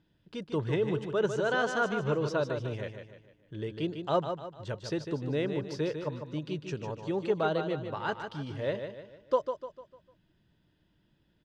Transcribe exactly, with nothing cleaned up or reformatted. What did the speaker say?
कि तुम्हें मुझ पर जरा सा भी भरोसा नहीं है, लेकिन अब जब से तुमने मुझसे कंपनी की चुनौतियों के बारे में बात की है तो